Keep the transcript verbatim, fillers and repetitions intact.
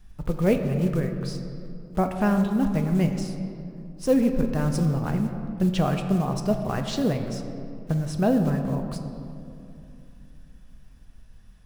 up a great many bricks, but found nothing amiss. So he put down some lime, and charged the master five shillings, and the smell in my box